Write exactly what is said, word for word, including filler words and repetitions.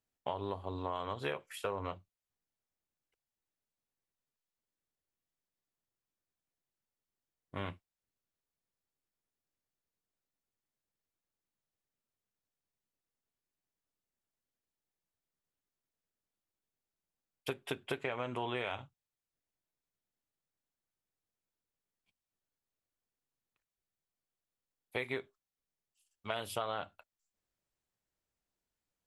Allah Allah, nasıl yapmışlar onu? Hı. Tık tık tık hemen doluyor ya. Peki ben sana